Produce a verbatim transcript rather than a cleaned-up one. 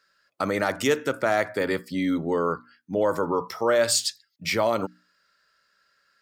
I mean, I get the fact that if you were more of a repressed genre,